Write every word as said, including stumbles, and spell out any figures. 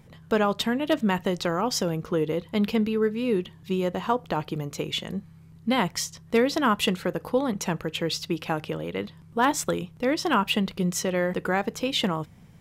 but alternative methods are also included and can be reviewed via the help documentation. Next, there is an option for the coolant temperatures to be calculated. Lastly, there is an option to consider the gravitational.